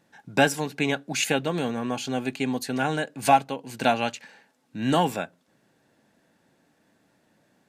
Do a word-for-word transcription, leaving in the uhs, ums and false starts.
bez wątpienia uświadomią nam nasze nawyki emocjonalne, warto wdrażać nowe.